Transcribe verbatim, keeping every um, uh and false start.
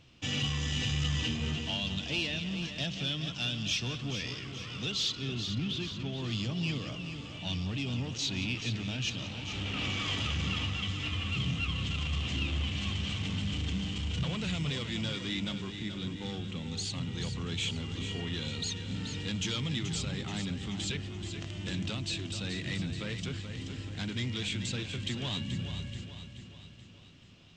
On A M, F M, and shortwave, this is Music for Young Europe on Radio North Sea International. I wonder how many of you know the number of people involved on this side of the operation over the four years. In German, you would say einundfünfzig. In Dutch, you would say eenenvijftig. And in English, you would say fifty-one.